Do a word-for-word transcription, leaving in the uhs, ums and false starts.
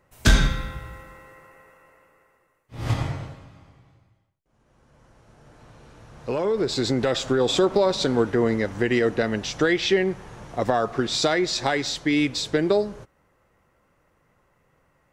Hello, this is Industrial Surplus, and we're doing a video demonstration of our precise high-speed spindle.